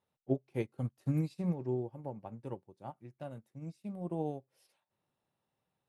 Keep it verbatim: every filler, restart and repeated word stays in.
오케이. 그럼 등심으로 한번 만들어 보자. 일단은 등심으로